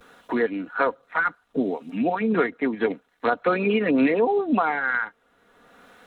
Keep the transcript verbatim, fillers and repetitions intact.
quyền hợp pháp của mỗi người tiêu dùng. Và tôi nghĩ là nếu mà